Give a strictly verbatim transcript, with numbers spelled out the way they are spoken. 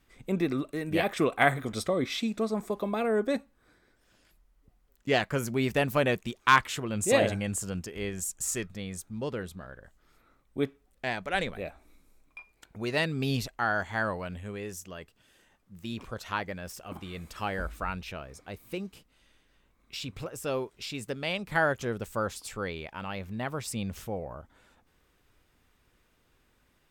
In the in the yeah. actual arc of the story, she doesn't fucking matter a bit. Yeah, because we then find out the actual inciting yeah. incident is Sydney's mother's murder. With, uh, but anyway, yeah. we then meet our heroine, who is like the protagonist of the entire franchise. I think she pl- so she's the main character of the first three, and I have never seen four.